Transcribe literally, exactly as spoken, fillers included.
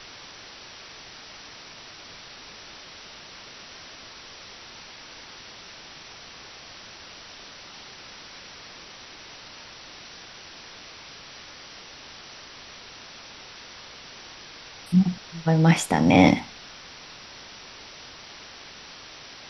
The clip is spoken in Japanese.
思いましたね。